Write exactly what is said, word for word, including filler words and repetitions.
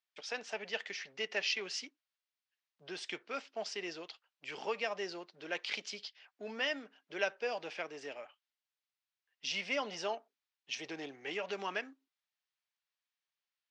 sur scène, ça veut dire que je suis détaché aussi de ce que peuvent penser les autres, du regard des autres, de la critique ou même de la peur de faire des erreurs. J'y vais en me disant, je vais donner le meilleur de moi-même